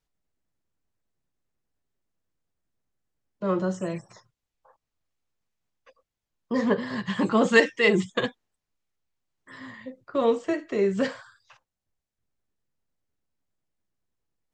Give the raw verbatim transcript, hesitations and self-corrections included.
Não, tá certo. Com certeza. Com certeza.